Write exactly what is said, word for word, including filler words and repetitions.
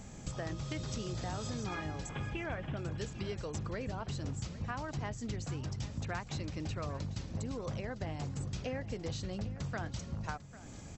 than fifteen thousand miles. Here are some of this vehicle's great options: power passenger seat, traction control, dual airbags, air conditioning, front, power.